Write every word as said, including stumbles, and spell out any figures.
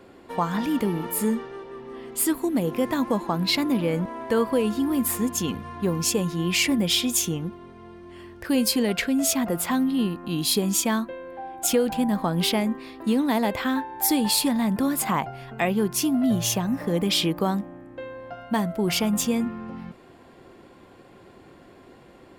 华丽的舞姿，似乎每个到过黄山的人都会因为此景涌现一瞬的诗情。褪去了春夏的苍郁与喧嚣，秋天的黄山迎来了它最绚烂多彩而又静谧祥和的时光。漫步山间，